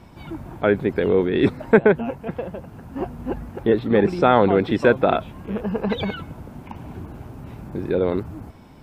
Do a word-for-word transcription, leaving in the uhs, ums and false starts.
I don't think they will be. He actually made a sound when she said that. There's the other one.